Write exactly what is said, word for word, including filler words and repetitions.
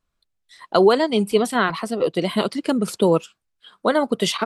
اولا انت مثلا على حسب قلت لي، احنا قلت لي كان بفطار، وانا ما كنتش